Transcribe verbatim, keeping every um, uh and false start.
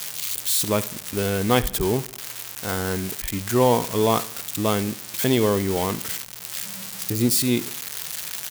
select the knife tool, and if you draw a line anywhere you want, as you can see,